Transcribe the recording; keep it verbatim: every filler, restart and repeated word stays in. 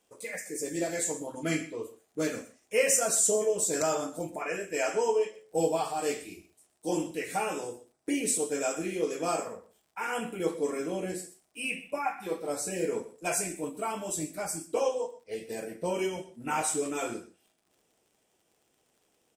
¿Por qué es que se miran esos monumentos? Bueno, esas solo se daban con paredes de adobe o bajareque, con tejado, pisos de ladrillo de barro, amplios corredores y patio trasero. Las encontramos en casi todo el territorio nacional.